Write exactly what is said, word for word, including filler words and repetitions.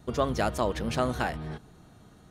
庄稼造成伤害。